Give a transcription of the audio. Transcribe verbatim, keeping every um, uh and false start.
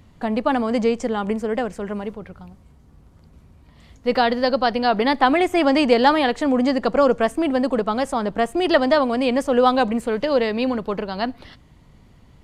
கண்டிப்பாக நம்ம வந்து ஜெயிச்சிடலாம் அப்படின்னு சொல்லிட்டு அவர் சொல்கிற மாதிரி போட்டிருக்காங்க. இதுக்கு அடுத்ததாக பார்த்தீங்க அப்படின்னா தமிழிசை வந்து இது எல்லாமே எலெக்ஷன் முடிஞ்சதுக்கப்புறம் ஒரு ப்ரெஸ் மீட் வந்து கொடுப்பாங்க. ஸோ அந்த ப்ரெஸ் மீட்டில் வந்து அவங்க வந்து என்ன சொல்லுவாங்க அப்படின்னு சொல்லிட்டு ஒரு மீம் ஒன்று போட்டிருக்காங்க.